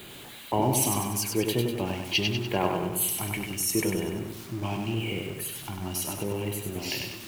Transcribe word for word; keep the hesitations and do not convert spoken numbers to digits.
All songs written by Jim Vallance under the pseudonym Rodney Higgs unless otherwise noted.